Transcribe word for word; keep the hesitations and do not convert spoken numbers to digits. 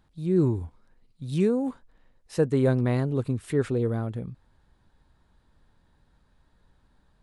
"You, you?" said the young man, looking fearfully around him.